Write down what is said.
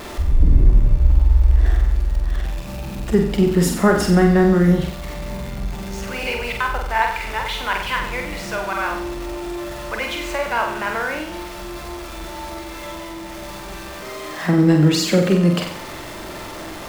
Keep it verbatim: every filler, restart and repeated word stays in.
The deepest parts of my memory. Sweetie, we have a bad connection. I can't hear you so well. What did you say about memory? I remember stroking the cat.